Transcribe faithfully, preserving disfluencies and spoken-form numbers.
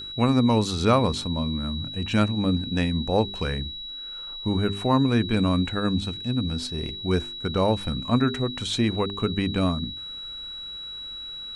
One of the most zealous among them, a gentleman named Bulkeley, who had formerly been on terms of intimacy with Godolphin, undertook to see what could be done.